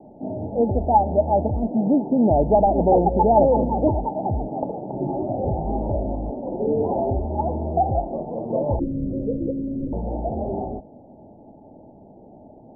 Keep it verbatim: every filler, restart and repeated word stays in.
is the fact that I can actually reach in there, grab out the ball into reality.